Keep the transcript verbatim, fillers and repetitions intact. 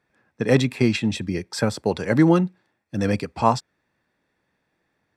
that education should be accessible to everyone, and they make it possible